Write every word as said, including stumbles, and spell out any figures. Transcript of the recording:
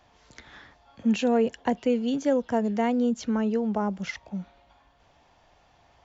джой а ты видел когда нить мою бабушку